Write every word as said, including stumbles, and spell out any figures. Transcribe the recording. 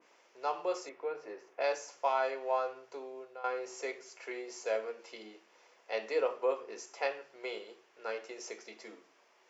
Number sequence is S five one two nine six three seven T and date of birth is tenth May nineteen sixty two.